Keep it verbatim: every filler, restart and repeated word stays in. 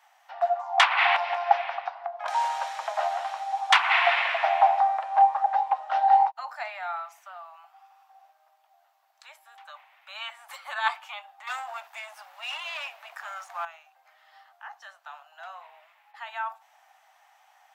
Okay, y'all, so this is the best that I can do with this wig because, like, I just don't know how y'all